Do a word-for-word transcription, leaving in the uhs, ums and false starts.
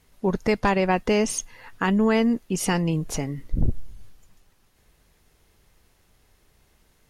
Urte pare batez Anuen izan nintzen.